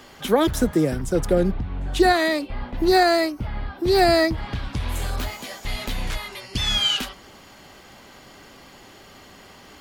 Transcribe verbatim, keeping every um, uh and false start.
drops at the end. So it's going yang, yang, yang.